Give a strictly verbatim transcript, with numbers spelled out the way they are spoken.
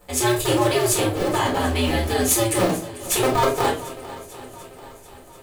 将提供六千五百万美元的资助，仅包括